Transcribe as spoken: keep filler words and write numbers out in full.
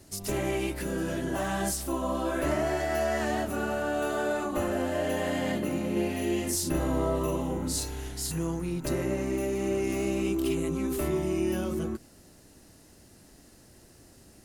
Stay could last forever when it snows. Snowy day, can you feel the